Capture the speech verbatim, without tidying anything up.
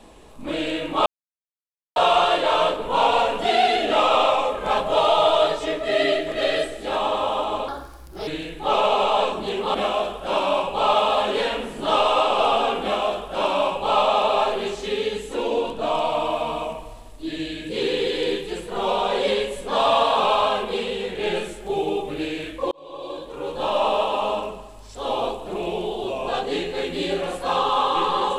Мир